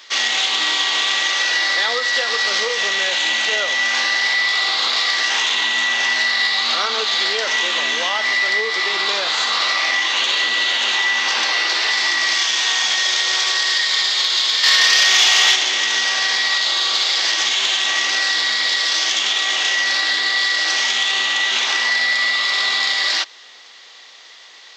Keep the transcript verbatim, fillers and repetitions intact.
Now let's get with the hooving this too. I don't know if you can hear it, but there's a lot that the hoover did miss.